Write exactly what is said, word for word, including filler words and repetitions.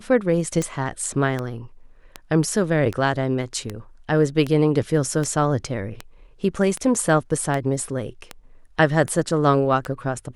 Ford raised his hat, smiling. I'm so very glad I met you. I was beginning to feel so solitary. He placed himself beside Miss Lake. I've had such a long walk across the